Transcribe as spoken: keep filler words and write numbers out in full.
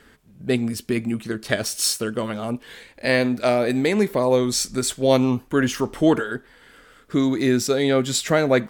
making these big nuclear tests that are going on. And uh, it mainly follows this one British reporter who is, uh, you know, just trying to, like,